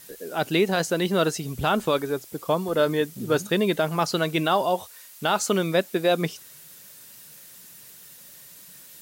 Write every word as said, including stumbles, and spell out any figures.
Athlet heißt ja nicht nur, dass ich einen Plan vorgesetzt bekomme oder mir mhm. über das Training Gedanken mache, sondern genau auch nach so einem Wettbewerb mich